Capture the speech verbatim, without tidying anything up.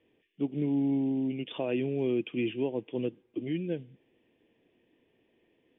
Donc nous, nous travaillons euh, tous les jours pour notre commune.